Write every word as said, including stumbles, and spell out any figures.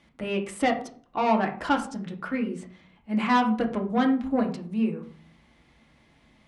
They accept all that custom decrees, and have but the one point of view.